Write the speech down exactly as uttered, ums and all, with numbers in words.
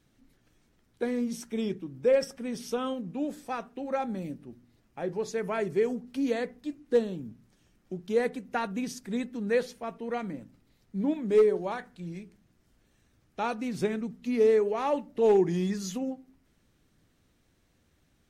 tem escrito descrição do faturamento. Aí você vai ver o que é que tem, o que é que está descrito nesse faturamento. No meu aqui, está dizendo que eu autorizo